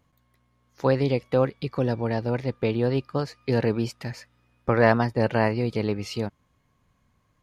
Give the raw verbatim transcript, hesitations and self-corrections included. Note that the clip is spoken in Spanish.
Fue director y colaborador de periódicos y revistas, programas de radio y televisión.